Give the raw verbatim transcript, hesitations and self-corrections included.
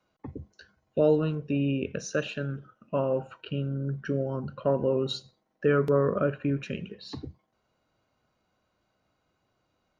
Following the accession of King Juan Carlos there were a few changes.